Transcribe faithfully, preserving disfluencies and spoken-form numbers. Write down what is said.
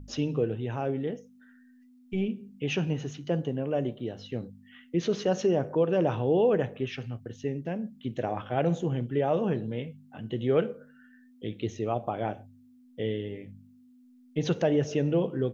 cinco de los días hábiles, y ellos necesitan tener la liquidación. Eso se hace de acuerdo a las horas que ellos nos presentan, que trabajaron sus empleados el mes anterior, el que se va a pagar. Eh, eso estaría siendo lo